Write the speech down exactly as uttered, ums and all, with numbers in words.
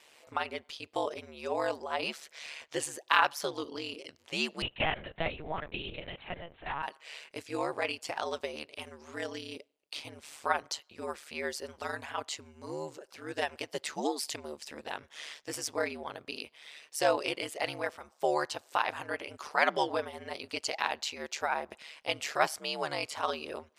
minded people in your life, this is absolutely the weekend that you want to be in attendance at if you're ready to elevate and really confront your fears and learn how to move through them, get the tools to move through them. This is where you want to be. So it is anywhere from four to five hundred incredible women that you get to add to your tribe. And trust me when I tell you,